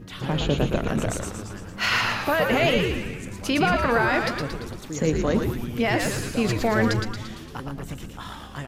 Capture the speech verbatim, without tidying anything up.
I should have done this. But hey, T-Bok arrived. Safely. Yes, he's quarantined. I remember thinking, oh, I,